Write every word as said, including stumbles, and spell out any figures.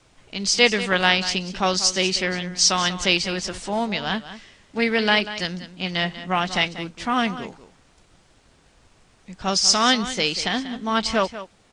Instead of relating cos theta and sine theta with a formula, we relate them in a right-angled triangle. Because sine theta might help